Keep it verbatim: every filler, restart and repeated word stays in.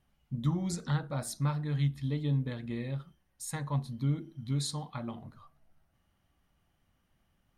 douze impasse Marguerite Leyenberger, cinquante-deux, deux cents à Langres